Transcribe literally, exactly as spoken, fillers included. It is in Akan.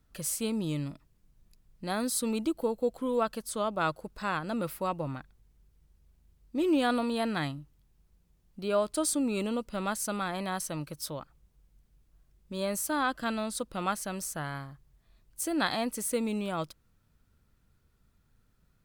kɛseɛ mmienu. Nanso medi kooko kuruwa ketewa baako pa na mafu abɔma. Me nuanom yɛ nan. Deɛ ɔtɔ so mmienu no pɛm asɛm a ɛne asɛm ketewa. Mmiɛnsa aka no nso pɛm asɛm saa. Te na ɛnte sɛ me nua